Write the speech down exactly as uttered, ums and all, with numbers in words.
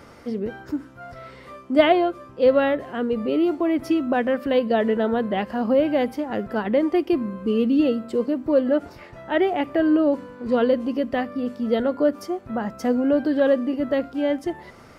আসবে। যাই হোক, এবার আমি বেরিয়ে পড়েছি বাটারফ্লাই গার্ডেন আমার দেখা হয়ে গেছে। আর গার্ডেন থেকে বেরিয়েই চোখে পড়লো, আরে একটা লোক জলের দিকে তাকিয়ে কি যেন করছে, বাচ্চাগুলোও তো জলের দিকে তাকিয়ে আছে।